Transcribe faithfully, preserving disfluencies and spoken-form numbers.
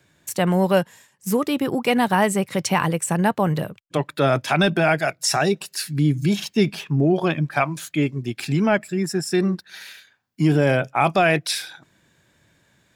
der Moore, so D B U-Generalsekretär Alexander Bonde. Doktor Tanneberger zeigt, wie wichtig Moore im Kampf gegen die Klimakrise sind. Ihre Arbeit